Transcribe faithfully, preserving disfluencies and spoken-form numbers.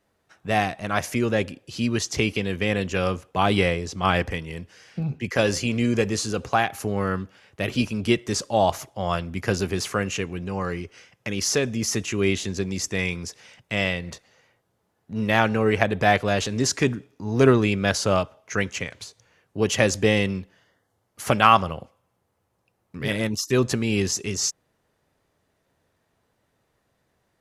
that, and I feel that he was taken advantage of by Ye, is my opinion, mm. because he knew that this is a platform that he can get this off on because of his friendship with Nori. And he said these situations and these things, and now Nori had to backlash, and this could literally mess up Drink Champs, which has been phenomenal. Yeah. And still, to me, is is